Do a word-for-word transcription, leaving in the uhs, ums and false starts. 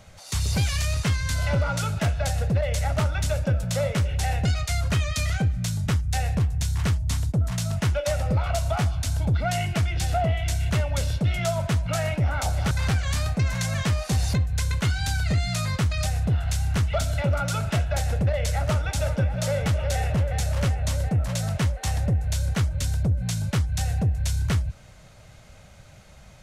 As I looked at that today, as I looked at that today, and, and that there's a lot of us who claim to be saved and we're still playing house. But as I looked at that today, as I looked at that today,